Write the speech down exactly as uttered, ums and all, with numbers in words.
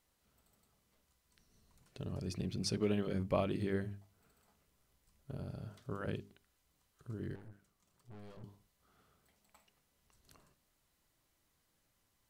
Don't know why these names didn't stick, but anyway, I have body here. Uh, right, rear, wheel.